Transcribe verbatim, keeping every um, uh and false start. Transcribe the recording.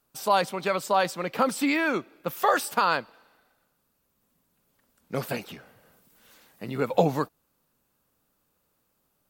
Slice, won't you have a slice? When it comes to you, the first time, no thank you. And you have overcome.